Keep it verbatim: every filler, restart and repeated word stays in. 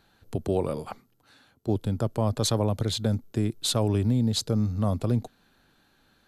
puolella. Putin tapaa tasavallan presidentti Sauli Niinistön Naantalin